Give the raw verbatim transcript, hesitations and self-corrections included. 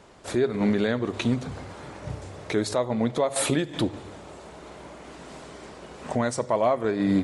Feira, não me lembro, quinta, que eu estava muito aflito com essa palavra e